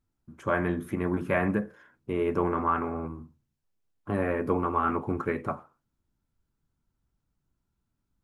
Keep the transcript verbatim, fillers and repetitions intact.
cioè nel fine weekend, e do una mano, eh, do una mano concreta.